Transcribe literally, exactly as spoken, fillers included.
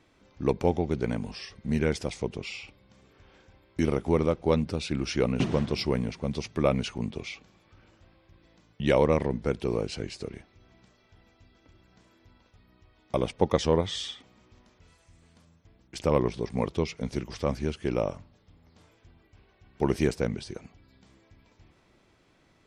lo poco que tenemos. Mira estas fotos y recuerda cuántas ilusiones, cuántos sueños, cuántos planes juntos. Y ahora romper toda esa historia. A las pocas horas estaban los dos muertos en circunstancias que la policía está investigando.